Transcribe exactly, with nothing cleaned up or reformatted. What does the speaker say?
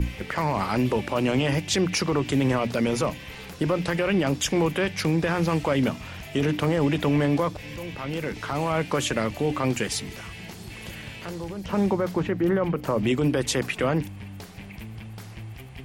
평화, 안보, 번영의 핵심 축으로 기능해왔다면서 이번 타결은 양측 모두의 중대한 성과이며 이를 통해 우리 동맹과 공동 방위를 강화할 것이라고 강조했습니다. 한국은 천구백구십일 년부터 미군 배치에 필요한